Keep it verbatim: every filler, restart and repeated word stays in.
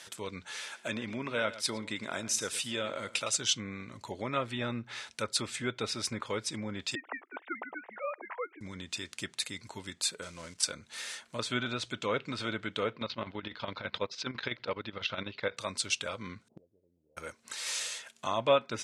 wurden. Eine Immunreaktion gegen eins der vier äh, klassischen Coronaviren dazu führt, dass es eine Kreuzimmunität Immunität gibt gegen Covid neunzehn. Was würde das bedeuten? Das würde bedeuten, dass man wohl die Krankheit trotzdem kriegt, aber die Wahrscheinlichkeit daran zu sterben wäre. Aber das